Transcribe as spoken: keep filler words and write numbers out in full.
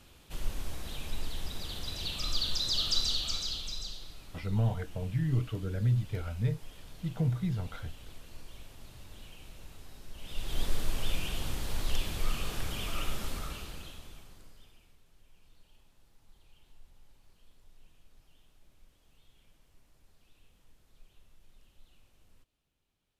Largement répandue autour de la Méditerranée, y compris en Crète.